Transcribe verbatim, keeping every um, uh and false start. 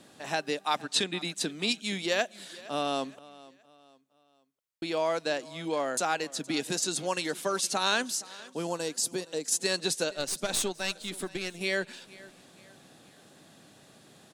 had the opportunity to meet you yet, um, we are that you are excited to be. If this is one of your first times, we want to exp- extend just a, a special thank you for being here.